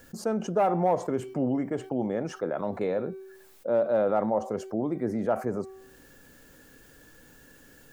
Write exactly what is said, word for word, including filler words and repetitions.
Santos dar mostras públicas, pelo menos, se calhar não quer, uh, uh, dar mostras públicas e já fez a